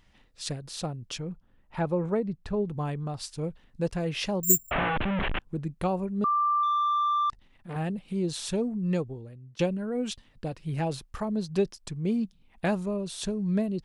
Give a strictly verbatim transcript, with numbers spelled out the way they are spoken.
said Sancho, "have already told my master that I shall be with the government, and he is so noble and generous that he has promised it to me ever so many